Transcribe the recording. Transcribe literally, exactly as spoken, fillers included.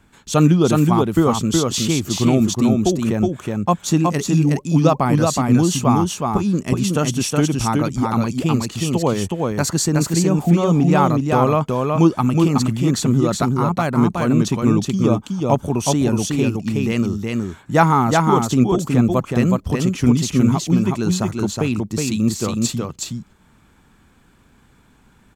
Sådan lyder Sådan det fra, det fra børsens, børsens cheføkonom Sten Bokian, op til, op til at E U udarbejder sit modsvar, modsvar på en af de største støttepakker i amerikansk historie, historie, der skal sende flere hundrede milliarder dollar mod amerikanske virksomheder, der arbejder med grønne teknologier og producerer lokalt i landet. Jeg har spurgt Sten Bokian, hvordan protektionismen har udviklet sig globalt det seneste årti.